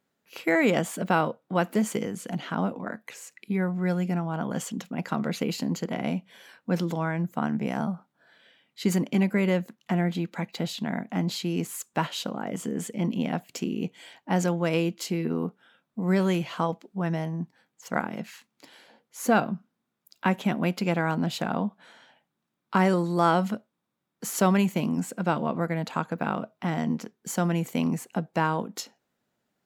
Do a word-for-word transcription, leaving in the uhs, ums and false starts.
curious about what this is and how it works, you're really going to want to listen to my conversation today with Lauren Fonville. She's an integrative energy practitioner, and she specializes in E F T as a way to really help women thrive. So I can't wait to get her on the show. I love so many things about what we're going to talk about, and so many things about